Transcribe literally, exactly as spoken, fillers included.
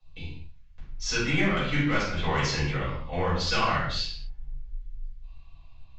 Severe acute respiratory syndrome, or SARS.